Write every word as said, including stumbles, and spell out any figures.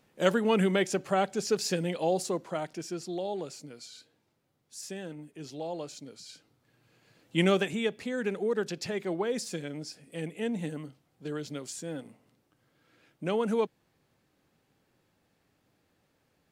Everyone who makes a practice of sinning also practices lawlessness. Sin is lawlessness. You know that he appeared in order to take away sins, and in him there is no sin. No one who